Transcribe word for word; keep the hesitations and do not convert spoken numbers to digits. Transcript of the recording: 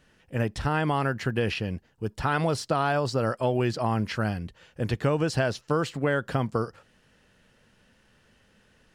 in a time-honored tradition with timeless styles that are always on trend. And Tecovas has first wear comfort